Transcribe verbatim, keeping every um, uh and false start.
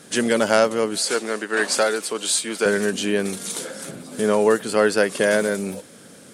Gym gonna have, obviously I'm gonna be very excited, so I'll just use that energy and, you know, work as hard as I can and